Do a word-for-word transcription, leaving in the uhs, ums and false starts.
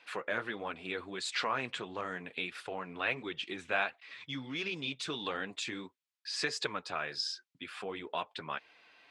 for everyone here who is trying to learn a foreign language is that you really need to learn to systematize before you optimize.